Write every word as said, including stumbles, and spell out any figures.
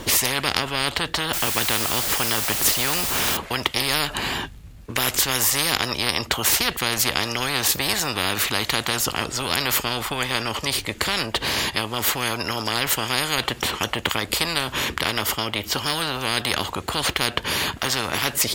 selber erwartete, aber dann auch von der Beziehung. Und er war zwar sehr an ihr interessiert, weil sie ein neues Wesen war. Vielleicht hat er so eine Frau vorher noch nicht gekannt. Er war vorher normal verheiratet, hatte drei Kinder mit einer Frau, die zu Hause war, die auch gekocht hat. Also er hat sich